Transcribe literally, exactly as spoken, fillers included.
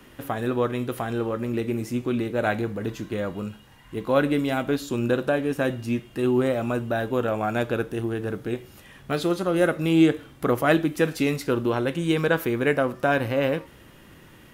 Final warning तो final warning, लेकिन इसी को लेकर आगे बढ़ चुके हैं अपन। एक और गेम यहाँ पे सुंदरता के साथ जीतते हुए अहमद भाई को रवाना करते हुए घर पे। मैं सोच रहा हूँ यार अपनी प्रोफाइल पिक्चर चेंज कर दूँ, हालांकि ये मेरा फेवरेट अवतार है